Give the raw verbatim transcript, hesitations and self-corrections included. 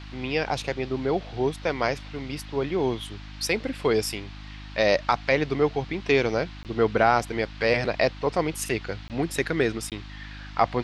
minha, acho que a minha do meu rosto é mais pro misto oleoso. Sempre foi assim. É, a pele do meu corpo inteiro, né? Do meu braço, da minha perna, é totalmente seca. Muito seca mesmo, assim. A ponto